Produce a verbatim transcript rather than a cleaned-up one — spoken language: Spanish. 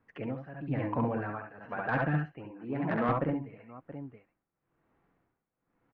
que no sabían cómo lavar las batatas tendían a no aprender, no aprender.